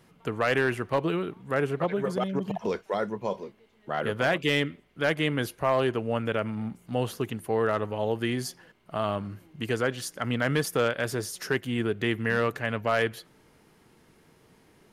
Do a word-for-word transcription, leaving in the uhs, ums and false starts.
the Riders Republic. Riders Republic. Ride, Ride Republic. Ride Republic. Ride yeah, Republic. that game. That game is probably the one that I'm most looking forward out of all of these, um, because I just, I mean, I miss the S S Tricky, the Dave Mirra kind of vibes.